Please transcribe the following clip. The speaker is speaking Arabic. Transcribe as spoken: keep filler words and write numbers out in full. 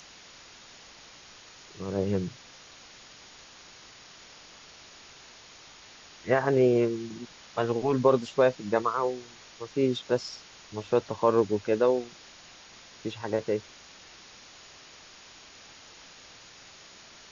ولا يهم. يعني مشغول برضه شوية في الجامعة، ومفيش بس مشروع تخرج وكده، ومفيش حاجة تاني.